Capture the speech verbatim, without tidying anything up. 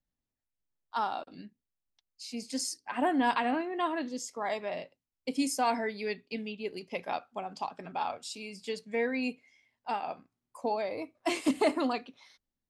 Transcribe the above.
Um, she's just, I don't know. I don't even know how to describe it. If you saw her, you would immediately pick up what I'm talking about. She's just very um coy. Like